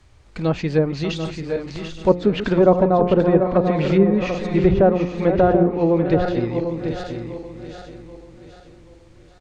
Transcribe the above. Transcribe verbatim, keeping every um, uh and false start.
que nós fizemos isto. Nós fizemos isto. Pode subscrever ao canal para ver próximos vídeos e deixar um comentário ao longo deste vídeo.